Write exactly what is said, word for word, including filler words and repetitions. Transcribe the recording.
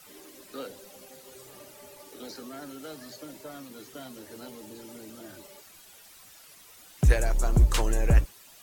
Good. Because a man who doesn't spend time with his family can never be a real man.